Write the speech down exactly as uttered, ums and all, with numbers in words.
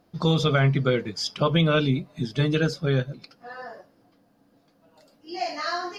Course of antibiotics. Stopping early is dangerous for your health.